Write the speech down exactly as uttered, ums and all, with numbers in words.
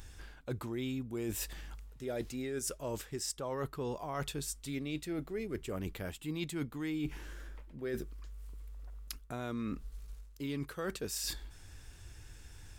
agree with the ideas of historical artists? Do you need to agree with Johnny Cash? Do you need to agree with um, Ian Curtis?